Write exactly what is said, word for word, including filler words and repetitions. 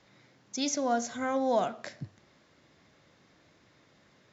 This was her work.